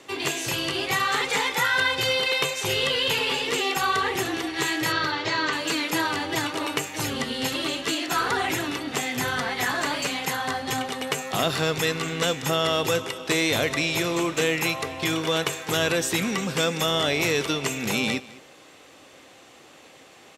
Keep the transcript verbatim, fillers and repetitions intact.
അഹമെന്ന ഭാവത്തെ അടിയോടഴിക്കുവാൻ നരസിംഹമായതും നീ.